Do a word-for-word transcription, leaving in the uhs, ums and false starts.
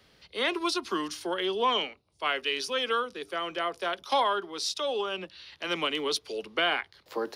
and was approved for a loan. Five days later, they found out that card was stolen and the money was pulled back. For